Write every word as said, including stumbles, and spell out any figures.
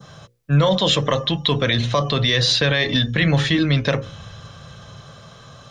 Noto soprattutto per il fatto di essere il primo film interpretato